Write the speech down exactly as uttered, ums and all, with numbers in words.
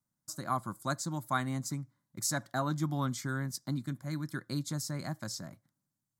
They offer flexible financing, accept eligible insurance, and you can pay with your H S A F S A.